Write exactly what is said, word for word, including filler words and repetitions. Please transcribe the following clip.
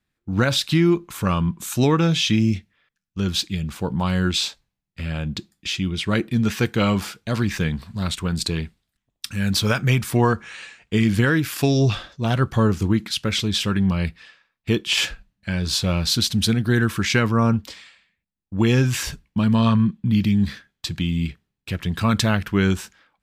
rescue from Florida. She lives in Fort Myers, and she was right in the thick of everything last Wednesday. And so that made for a very full latter part of the week, especially starting my hitch as a systems integrator for Chevron, with my mom needing to be kept in contact with